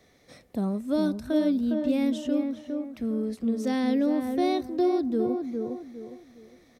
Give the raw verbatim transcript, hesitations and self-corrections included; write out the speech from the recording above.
Dans votre lit bien chaud, tous nous allons faire dodo.